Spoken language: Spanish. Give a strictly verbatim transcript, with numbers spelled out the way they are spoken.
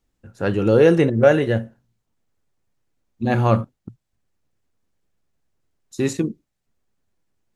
O sea, yo le doy el dinero a él y ya. Mejor. Sí, sí.